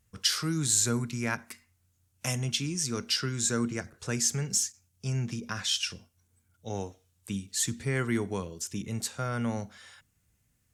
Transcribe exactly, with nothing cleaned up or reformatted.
true zodiac energies, your true zodiac placements in the astral, or the superior worlds, the internal